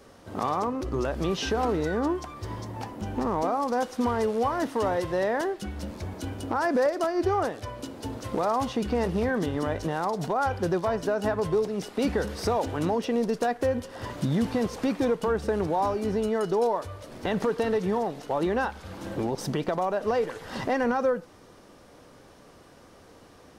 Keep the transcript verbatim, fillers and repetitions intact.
Um, let me show you. Oh, well, that's my wife right there. Hi, babe, how you doing? Well, she can't hear me right now, but the device does have a built-in speaker. So, when motion is detected, you can speak to the person while using your door and pretend that you're home while you're not. We'll speak about it later. And another